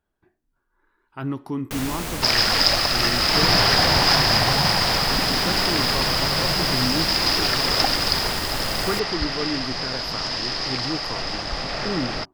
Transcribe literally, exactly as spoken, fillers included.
Hanno continuato a questo non trova rapporto con niente. Quello che vi voglio invitare a fare è due cose. Uno,